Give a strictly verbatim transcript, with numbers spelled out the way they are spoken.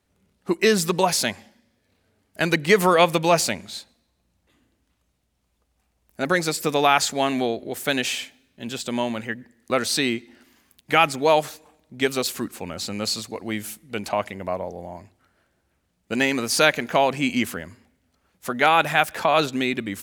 who is the blessing and the giver of the blessings. And that brings us to the last one. We'll, we'll finish in just a moment here. Letter C, God's wealth gives us fruitfulness, and this is what we've been talking about all along. The name of the second called he Ephraim. For God hath caused me to be